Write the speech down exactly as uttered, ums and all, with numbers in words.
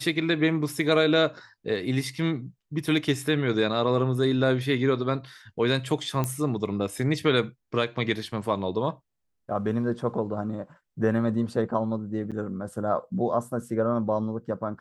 şekilde benim bu sigarayla e, ilişkim bir türlü kesilemiyordu. Yani aralarımıza illa bir şey giriyordu. Ben o yüzden çok şanssızım bu durumda. Senin hiç böyle bırakma girişimin falan oldu mu? Ya benim de çok oldu hani denemediğim şey kalmadı diyebilirim. Mesela bu aslında sigaranın bağımlılık yapan